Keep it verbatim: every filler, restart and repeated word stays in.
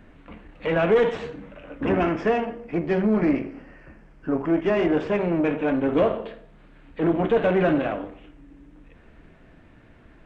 El aveți Clemenceau hittenuli lo cruciai de Saint Bertran de Got e lo portat a Vilandraus.